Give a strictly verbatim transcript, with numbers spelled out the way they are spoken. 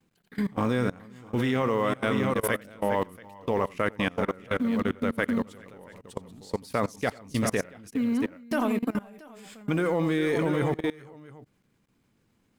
Ja, det är det. Och vi har då en vi har effekt av dollarförstärkningen, mm. valutaeffekt också, som, som svenska investerare. Mm. Det har vi på. Men nu om vi, om vi hoppar